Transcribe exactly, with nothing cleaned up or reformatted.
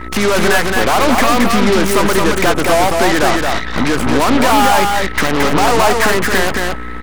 to you as an expert. I don't come to you as somebody that's got this all figured out. I'm just one guy trying to live my life transparent,